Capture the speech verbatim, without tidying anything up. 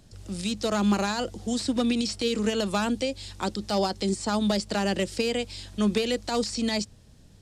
Vitor Amaral, russo do Ministério relevante, a tu tau atenção ba estrada refere, no bele tau sinais